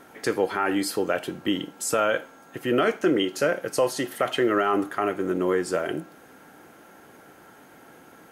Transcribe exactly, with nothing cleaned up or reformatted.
or how useful that would be. So if you note the meter, it's obviously fluttering around kind of in the noise zone.